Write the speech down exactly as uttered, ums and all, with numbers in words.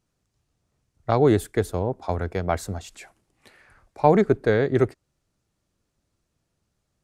라고 예수께서 바울에게 말씀하시죠. 바울이 그때 이렇게